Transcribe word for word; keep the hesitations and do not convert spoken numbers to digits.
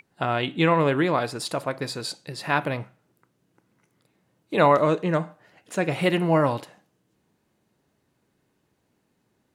Uh, you don't really realize that stuff like this is, is happening. You know, or, or, you know, it's like a hidden world.